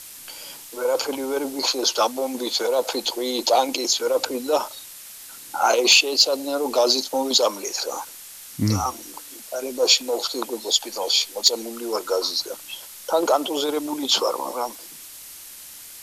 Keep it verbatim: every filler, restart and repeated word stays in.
ვერაფერი ვერ გიხსნეს დაბომბით, ვერაფერი ტყვი, ტანკით, ვერაფერი და აი შეეცადნენ რომ გაზით მოვიწამლიეთ რა. და არებაში მოხდები ჰოსპიტალში, მოწამული ვარ გაზისგან. თან კანტუზირებულიც ვარ, მაგრამ